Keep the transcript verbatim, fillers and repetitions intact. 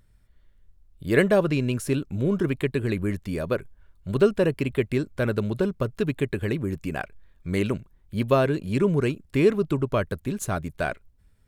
இரண்டாவது இன்னிங்ஸில் மூன்று விக்கெட்டுகளை வீழ்த்திய அவர், முதல் தர கிரிக்கெட்டில் தனது முதல் பத்து விக்கெட்டுகளை வீழ்த்தினார், மேலும் இவ்வாறு இருமுறை தேர்வுத் துடுப்பாட்டத்தில் சாதித்தார்.